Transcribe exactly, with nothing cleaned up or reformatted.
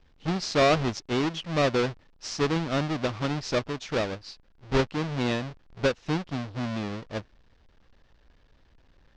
he saw his aged mother sitting under the honeysuckle trellis, book in hand, but thinking, he knew, of